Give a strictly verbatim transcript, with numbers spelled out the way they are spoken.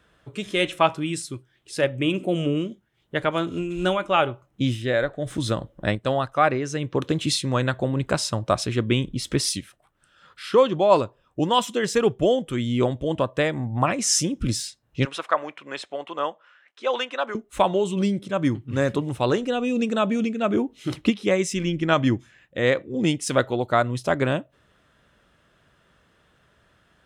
O que, que é de fato isso? Isso é bem comum e acaba não é claro. E gera confusão. É, então a clareza é importantíssimo aí na comunicação, tá? Seja bem específico. Show de bola! O nosso terceiro ponto, e é um ponto até mais simples, a gente não precisa ficar muito nesse ponto não, que é o link na bio. O famoso link na bio, né? Todo mundo fala link na bio, link na bio, link na bio. O que, que é esse link na bio? É um link que você vai colocar no Instagram